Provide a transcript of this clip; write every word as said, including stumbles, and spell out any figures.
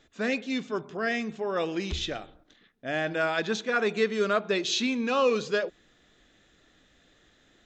Thank you for praying for Alicia. And uh, I just got to give you an update. She knows that